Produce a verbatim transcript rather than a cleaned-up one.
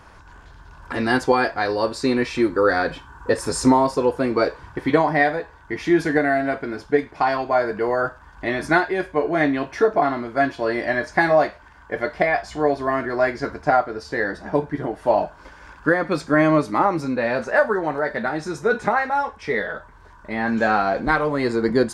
And that's why I love seeing a shoe garage. It's the smallest little thing, but if you don't have it, your shoes are going to end up in this big pile by the door. And it's not if, but when. You'll trip on them eventually. And it's kind of like if a cat swirls around your legs at the top of the stairs. I hope you don't fall. Grandpas, grandmas, moms and dads, everyone recognizes the timeout chair. And uh, not only is it a good